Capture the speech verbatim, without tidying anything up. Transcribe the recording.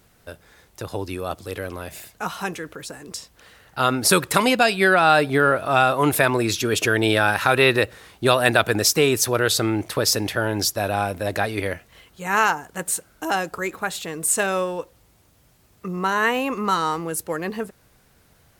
uh, to hold you up later in life. A hundred percent. Um, so tell me about your uh, your uh, own family's Jewish journey. Uh, how did y'all end up in the States? What are some twists and turns that uh, that got you here? Yeah, that's a great question. So my mom was born in Havana.